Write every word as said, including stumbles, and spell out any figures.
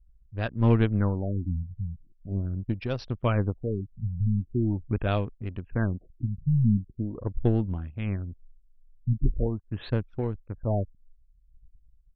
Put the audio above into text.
that motive no longer exists. And to justify the faith of being proved without a defense, continued to uphold my hands. He proposed to set forth the fact